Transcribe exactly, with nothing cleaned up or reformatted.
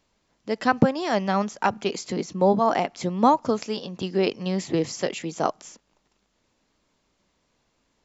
The company announced updates to its mobile app to more closely integrate news with search results